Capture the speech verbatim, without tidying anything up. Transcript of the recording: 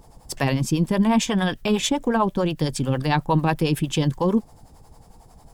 Transparency International, eșecul autorităților de a combate eficient corupția